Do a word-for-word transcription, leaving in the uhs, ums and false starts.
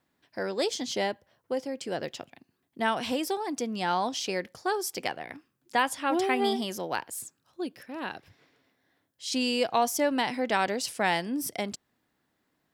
her relationship with her two other children. Now, Hazel and Danielle shared clothes together. That's how what? tiny Hazel was. Holy crap. She also met her daughter's friends and